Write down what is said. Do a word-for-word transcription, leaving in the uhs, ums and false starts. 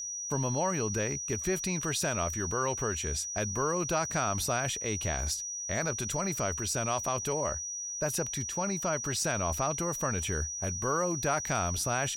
For Memorial Day, get fifteen percent off your Burrow purchase at burrow.com slash ACAST and up to twenty-five percent off outdoor. That's up to twenty-five percent off outdoor furniture at burrow.com slash